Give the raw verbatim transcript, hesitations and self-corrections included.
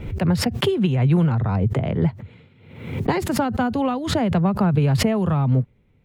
heittämässä kiviä junaraiteille. Näistä saattaa tulla useita vakavia seuraamuksia.